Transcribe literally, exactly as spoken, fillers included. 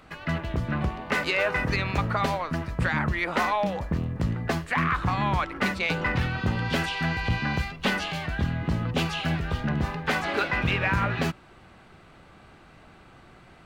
Yeah, send my cars to try real hard. Try hard to get you in. Cut me out.